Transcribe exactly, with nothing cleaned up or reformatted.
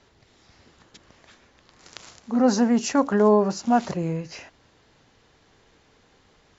грузовичок лева смотреть